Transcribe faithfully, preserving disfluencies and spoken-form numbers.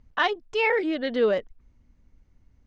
I dare you to do it.